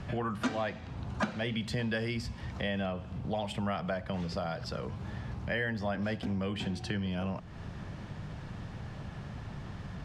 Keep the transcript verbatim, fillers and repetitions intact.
ordered for like maybe ten days, and uh, launched them right back on the side. So Aaron's like making motions to me. I don't.